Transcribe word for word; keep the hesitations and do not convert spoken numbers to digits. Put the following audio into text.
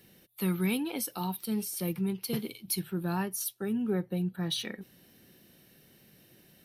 The ring is often segmented to provide spring gripping pressure.